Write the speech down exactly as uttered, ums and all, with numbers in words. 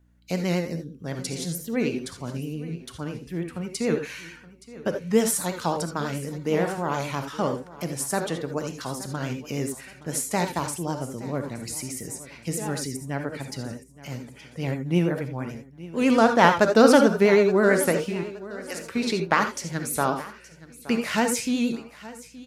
And then in Lamentations three, twenty, twenty through twenty-two, but this I call to mind, and therefore I have hope. And the subject of what he calls to mind is the steadfast love of the Lord never ceases. His mercies never come to an end. They are new every morning. We love that, but those are the very words that he is preaching back to himself, because he